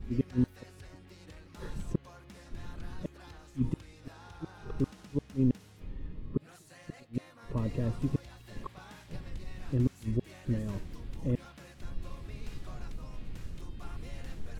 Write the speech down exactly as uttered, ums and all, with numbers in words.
podcast, you can and voicemail. And